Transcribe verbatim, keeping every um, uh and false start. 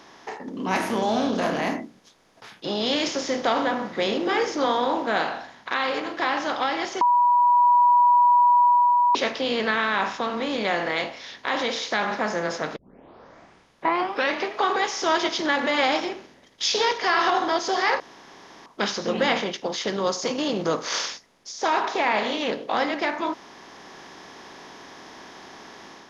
mais longa, né? Isso se torna bem mais longa. Aí, no caso, olha esse aqui na família, né? A gente estava fazendo essa viagem. Foi que começou a gente na B R, tinha carro ao nosso redor. Mas tudo Sim. bem, a gente continuou seguindo. Só que aí, olha o que aconteceu.